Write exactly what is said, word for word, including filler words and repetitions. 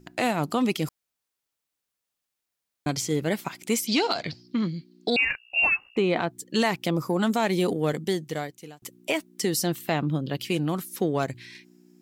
ögon vilken arbetsgivare faktiskt gör. Mm. Och det är att Läkarmissionen varje år bidrar till att ettusen femhundra kvinnor får